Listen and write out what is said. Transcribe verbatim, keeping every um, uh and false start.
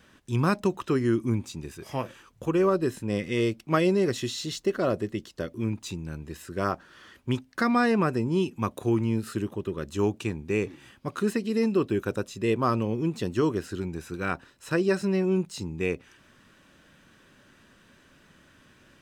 今徳という運賃です、はい、これはですね、えーまあ、エーエヌエー が出資してから出てきた運賃なんですが、みっかまえまでに、まあ、購入することが条件で、まあ、空席連動という形で、まあ、あの運賃は上下するんですが、最安値運賃で